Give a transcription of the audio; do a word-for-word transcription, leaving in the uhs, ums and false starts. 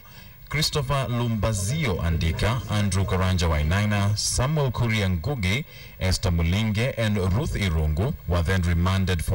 Christopher Lumbazio Andika, Andrew Karanja Wainaina, Samuel Kuria Ngugi, Esther Mulinge, and Ruth Irungu were then remanded for